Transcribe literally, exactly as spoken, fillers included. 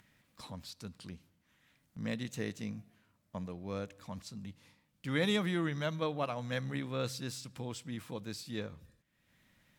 constantly. Meditating on the Word constantly. Do any of you remember what our memory verse is supposed to be for this year?